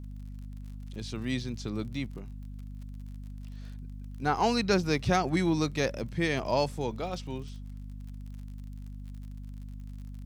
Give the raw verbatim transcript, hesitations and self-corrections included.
It's a reason to look deeper. Not only does the account we will look at appear in all four Gospels,